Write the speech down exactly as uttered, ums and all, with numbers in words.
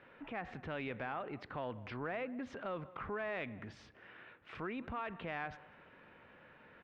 podcast to tell you about. It's called Dregs of Craigs. Free podcast.